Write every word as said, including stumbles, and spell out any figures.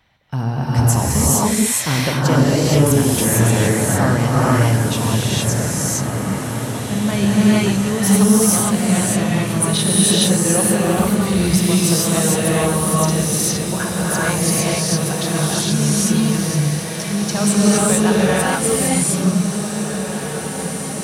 uh, consultants, um, but generally case managers are in our child. And maybe you're something else in positions that they're often confused once they're what happens next, what's actually happening. Can you tell us a little bit about that?